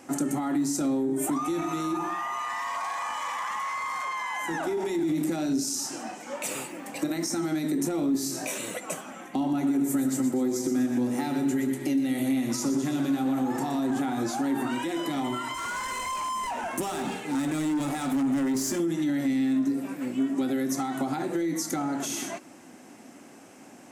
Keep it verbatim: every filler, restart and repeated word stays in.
after party, so forgive me. Forgive me because the next time I make a toast, all my good friends from Boyz two Men will have a drink in their hands. So gentlemen, I want to apologize right from the get-go. But I know you will have one very soon in your hand, whether it's Aqua Hydrate, Scotch,